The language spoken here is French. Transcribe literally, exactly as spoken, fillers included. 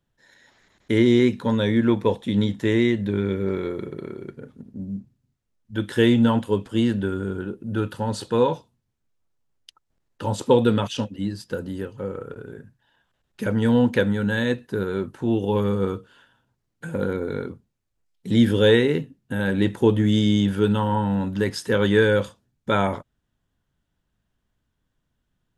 et qu'on a eu l'opportunité de, de créer une entreprise de, de transport, transport de marchandises, c'est-à-dire euh, camions, camionnettes, euh, pour euh, euh, livrer euh, les produits venant de l'extérieur par